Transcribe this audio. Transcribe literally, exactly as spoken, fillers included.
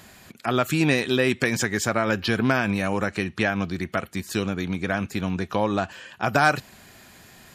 Alla fine lei pensa che sarà la Germania, ora che il piano di ripartizione dei migranti non decolla, a darci